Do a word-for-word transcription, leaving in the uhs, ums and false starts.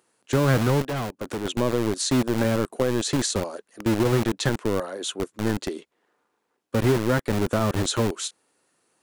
Joe had no doubt but that his mother would see the matter quite as he saw it and be willing to temporize with Minty, but he had reckoned without his host.